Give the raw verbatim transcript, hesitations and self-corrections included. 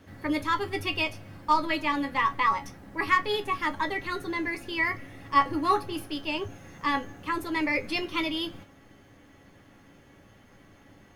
from the top of the ticket all the way down the ballot. We're happy to have other council members here uh, who won't be speaking. Um, Council Member Jim Kennedy,